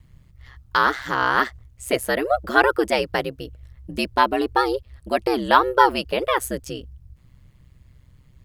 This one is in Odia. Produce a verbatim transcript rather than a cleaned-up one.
ଆହା! ଶେଷରେ ମୁଁ ଘରକୁ ଯାଇପାରିବି । ଦୀପାବଳି ପାଇଁ ଗୋଟେ ଲମ୍ବା ୱିକେଣ୍ଡ୍ ଆସୁଛି ।